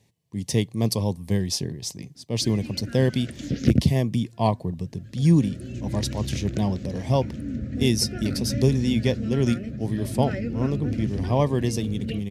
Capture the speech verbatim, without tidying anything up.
we take mental health very seriously, especially when it comes to therapy. It can be awkward, but the beauty of our sponsorship now with BetterHelp is the accessibility that you get literally over your phone or on the computer, however it is that you need to communicate.